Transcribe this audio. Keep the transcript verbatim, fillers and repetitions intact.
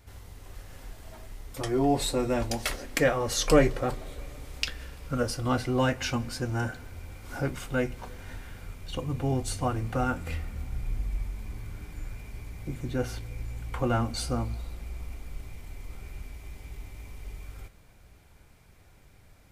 We also then want to get our scraper, and there's some nice light trunks in there. Hopefully stop the board sliding back. You can just pull out some